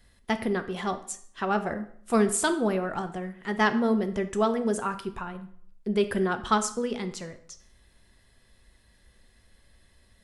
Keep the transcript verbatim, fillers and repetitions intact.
That could not be helped, however, for in some way or other, at that moment their dwelling was occupied, and they could not possibly enter it.